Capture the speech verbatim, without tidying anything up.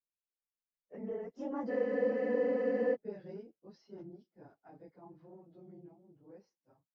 Le climat de tempéré océanique avec un vent dominant d'ouest.